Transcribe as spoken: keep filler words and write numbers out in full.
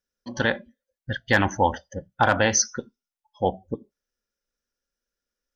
tre per pianoforte, arabesque, op.